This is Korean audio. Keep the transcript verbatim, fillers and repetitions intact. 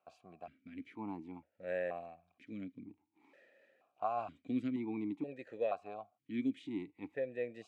맞습니다. 많이 피곤하죠. 네. 아, 피곤할 겁니다. 아, 공삼이공님이 쫑디 그거 아세요? 일곱 시 에프엠 쟁지